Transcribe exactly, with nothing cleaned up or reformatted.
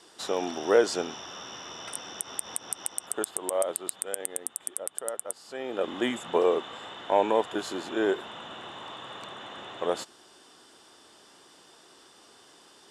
some resin, crystallize this thing, and I tried, I seen a leaf bug. I don't know if this is it, but I